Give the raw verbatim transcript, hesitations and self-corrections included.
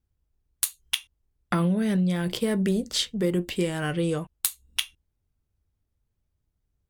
Angwen nyaka ki abic bedo pyera aryo.